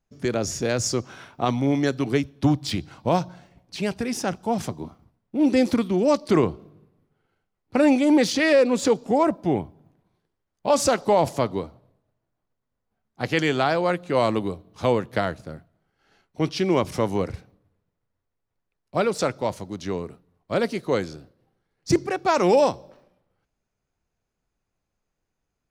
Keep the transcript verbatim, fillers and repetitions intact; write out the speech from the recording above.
ter acesso à múmia do rei Tut. Ó, tinha três sarcófagos, um dentro do outro, para ninguém mexer no seu corpo. Ó o sarcófago. Aquele lá é o arqueólogo Howard Carter. Continua, por favor. Olha o sarcófago de ouro. Olha que coisa. Se preparou.